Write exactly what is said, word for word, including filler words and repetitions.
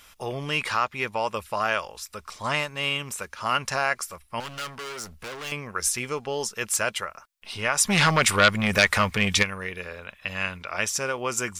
only copy of all the files, the client names, the contacts, the phone numbers, billing, receivables, et cetera. He asked me how much revenue that company generated, and I said it was exactly